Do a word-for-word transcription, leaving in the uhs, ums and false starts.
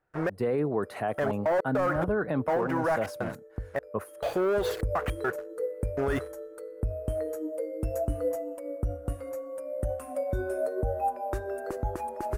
Today we're tackling another important assessment. The whole structure.